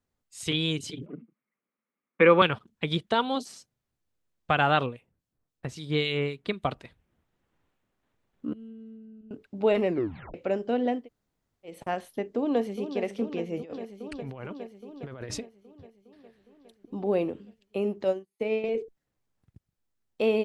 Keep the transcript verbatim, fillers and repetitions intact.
Sí, sí. Pero bueno, aquí estamos para darle. Así que, ¿quién parte? Mm, Bueno, de pronto la anterior empezaste tú, no sé si quieres que empiece yo. Bueno, me parece. Bueno, entonces,